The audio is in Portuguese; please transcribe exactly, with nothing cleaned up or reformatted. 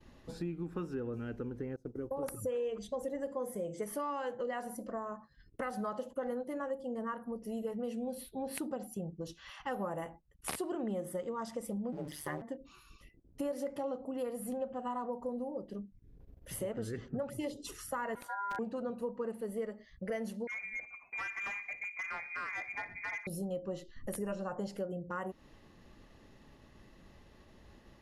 consigo fazê-la, não é? Também tenho essa preocupação. Consegues, com certeza consegues. É só olhares assim para, para as notas, porque olha, não tem nada que enganar, como eu te digo, é mesmo um, um super simples. Agora, sobremesa, eu acho que é sempre muito interessante teres aquela colherzinha para dar à boca um do outro. Percebes? Não precisas te esforçar assim muito, não te vou pôr a fazer grandes bolos. Cozinha e depois a seguir ao jantar tens que limpar e